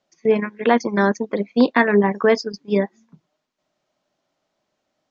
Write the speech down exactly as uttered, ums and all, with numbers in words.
Estuvieron relacionados entre sí a lo largo de sus vidas.